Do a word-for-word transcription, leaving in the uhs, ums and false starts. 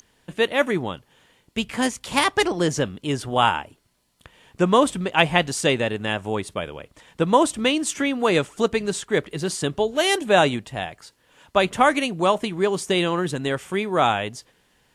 benefit everyone. Because capitalism is why. The most, I had to say that in that voice, by the way. The most mainstream way of flipping the script is a simple land value tax. By targeting wealthy real estate owners and their free rides,